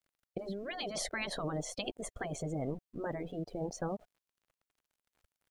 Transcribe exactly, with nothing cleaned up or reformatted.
"It is really disgraceful what a state this place is in," muttered he to himself.